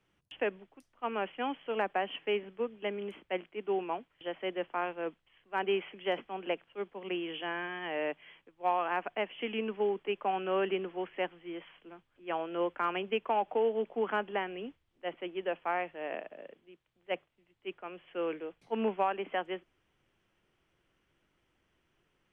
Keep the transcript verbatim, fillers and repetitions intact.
Je fais beaucoup de promotions sur la page Facebook de la municipalité d'Aumont. J'essaie de faire euh, souvent des suggestions de lecture pour les gens, euh, voir afficher les nouveautés qu'on a, les nouveaux services. Là. Puis on a quand même des concours au courant de l'année, d'essayer de faire euh, des petites activités comme ça, là, promouvoir les services